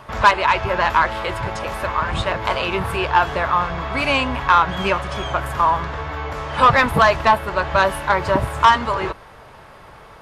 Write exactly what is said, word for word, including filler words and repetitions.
by the idea that our kids could take some ownership and agency of their own reading um, and be able to take books home. Programs like Best of Book Bus are just unbelievable.